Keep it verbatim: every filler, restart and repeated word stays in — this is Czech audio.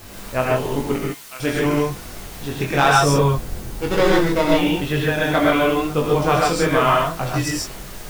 Já to řeknu, že ty kráso, že, že ten kameleon to pořád sobě má a vždycky